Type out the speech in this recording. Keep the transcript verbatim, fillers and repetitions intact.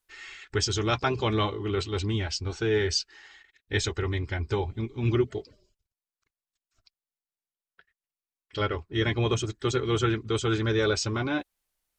pues se solapan con lo, los, los mías. Entonces, eso, pero me encantó. Un, un grupo, claro, y eran como dos, dos, dos, dos horas y media a la semana.